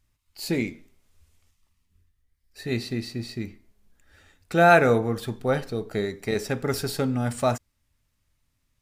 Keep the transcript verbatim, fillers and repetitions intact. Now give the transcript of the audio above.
Sí, sí, sí, sí, sí. Claro, por supuesto que, que ese proceso no es fácil.